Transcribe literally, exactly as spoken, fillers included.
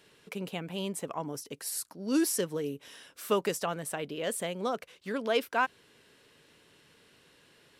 Campaigns have almost exclusively focused on this idea, saying, look, your life got